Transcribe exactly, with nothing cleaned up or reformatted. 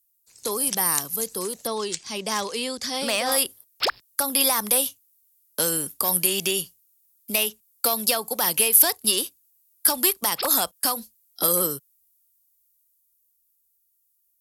Tuổi bà với tuổi tôi hay đào yêu thế. Mẹ đó. ơi, con đi làm đây. Ừ, con đi đi. Này, con dâu của bà ghê phết nhỉ? Không biết bà có hợp không? Ừ.